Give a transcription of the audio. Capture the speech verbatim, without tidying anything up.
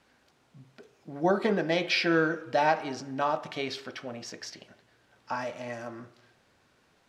working to make sure that is not the case for twenty sixteen. I am